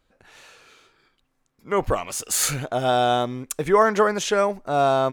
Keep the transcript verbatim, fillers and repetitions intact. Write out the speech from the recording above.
No promises. Um, if you are enjoying the show, um,